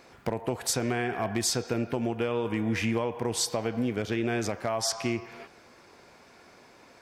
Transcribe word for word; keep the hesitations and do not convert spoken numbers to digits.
Proto chceme, aby se tento model využíval pro stavební veřejné zakázky